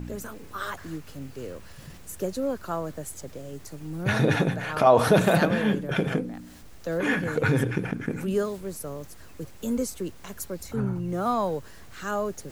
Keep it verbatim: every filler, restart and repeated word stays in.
There's a lot you can do. Schedule a call with us today to learn about the Accelerator program. thirty days, real results with industry experts who know how to